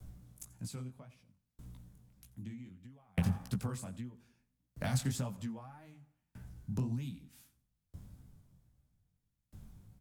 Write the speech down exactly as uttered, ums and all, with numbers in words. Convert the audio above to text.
And so the question, do you, do I, the person I do, ask yourself, do I believe